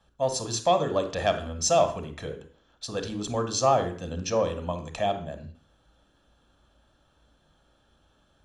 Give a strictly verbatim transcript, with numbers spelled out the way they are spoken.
Also, his father liked to have him himself when he could, so that he was more desired than enjoyed among the cabmen.